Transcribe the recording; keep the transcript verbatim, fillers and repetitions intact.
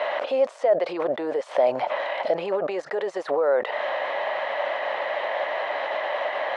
He had said that he would do this thing, and he would be as good as his word.